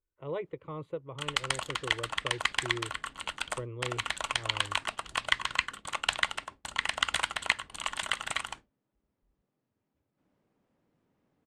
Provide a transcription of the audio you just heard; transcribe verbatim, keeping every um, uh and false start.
I like the concept behind it. I don't think the website's too friendly. Um,